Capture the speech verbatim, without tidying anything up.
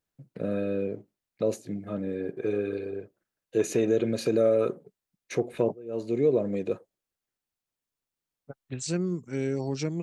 Eee, nasıl diyeyim, hani, eee, essay'leri mesela çok fazla yazdırıyorlar mıydı? Bizim e, hocamız